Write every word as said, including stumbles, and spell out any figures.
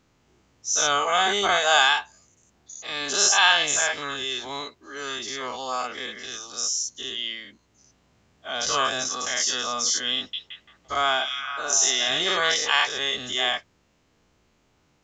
So what I mean by that is just adding second reviews won't really do a whole lot of good because it'll just give you uh, short pencil textures on the screen. But let's see, I need to activate and deactivate